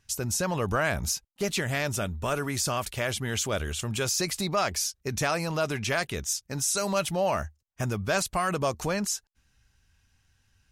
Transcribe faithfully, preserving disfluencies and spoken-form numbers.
than similar brands. Get your hands on buttery soft cashmere sweaters from just sixty bucks, Italian leather jackets, and so much more. And the best part about Quince,